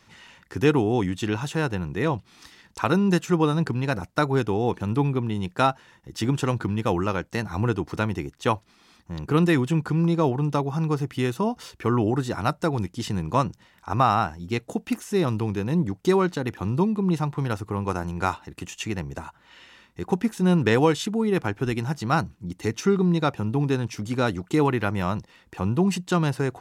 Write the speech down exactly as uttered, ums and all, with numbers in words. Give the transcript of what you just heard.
그대로 유지를 하셔야 되는데요. 다른 대출보다는 금리가 낮다고 해도 변동금리니까 지금처럼 금리가 올라갈 땐 아무래도 부담이 되겠죠. 그런데 요즘 금리가 오른다고 한 것에 비해서 별로 오르지 않았다고 느끼시는 건 아마 이게 코픽스에 연동되는 육 개월짜리 변동금리 상품이라서 그런 것 아닌가 이렇게 추측이 됩니다. 코픽스는 매월 십오일에 발표되긴 하지만 이 대출금리가 변동되는 주기가 육 개월이라면 변동 시점에서의